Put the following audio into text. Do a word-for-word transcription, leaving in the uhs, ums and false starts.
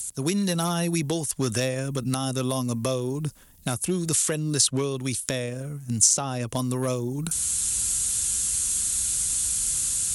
The wind and I, we both were there, but neither long abode. Now through the friendless world we fare, and sigh upon the road.